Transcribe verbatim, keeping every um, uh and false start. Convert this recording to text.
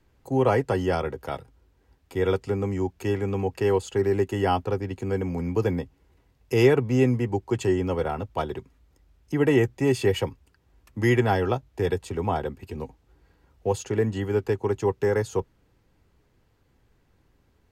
കൂറായി തയ്യാറെടുക്കാറ്. കേരളത്തിൽ നിന്നും യു കെയിൽ നിന്നുമൊക്കെ ഓസ്ട്രേലിയയിലേക്ക് യാത്ര തിരിക്കുന്നതിന് മുൻപ് തന്നെ air B N B book ചെയ്യുന്നവരാണ് പലരും. ഇവിടെ എത്തിയ ശേഷം വീടിനായുള്ള തെരച്ചിലും ആരംഭിക്കുന്നു. ഓസ്ട്രേലിയൻ ജീവിതത്തെക്കുറിച്ച് ഒട്ടേറെ സ്വപ്ന